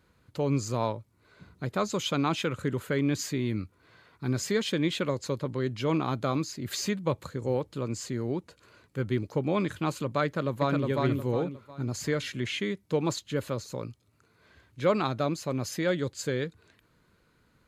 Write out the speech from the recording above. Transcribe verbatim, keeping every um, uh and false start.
טון זר. הייתה זו שנה של חילופי נשיאים. הנשיא השני של ארצות הברית, ג'ון אדמס, הפסיד בבחירות לנשיאות, ובמקומו נכנס לבית הלבן יריבו, הנשיא השלישי, תומאס ג'פרסון. ג'ון אדמס, הנשיא היוצא,